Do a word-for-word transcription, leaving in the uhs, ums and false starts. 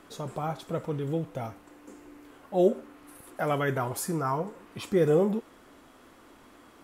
sua parte para poder voltar. Ou ela vai dar um sinal esperando